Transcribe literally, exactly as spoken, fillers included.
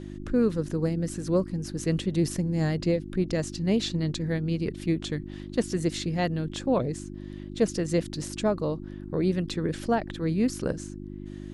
approve of the way Missus Wilkins was introducing the idea of predestination into her immediate future, just as if she had no choice, just as if to struggle or even to reflect were useless.